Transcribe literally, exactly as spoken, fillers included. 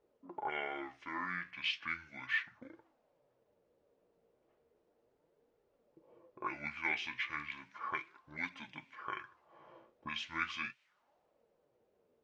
uh, very distinguishable. And we can also change the pen, width of the pen. This makes it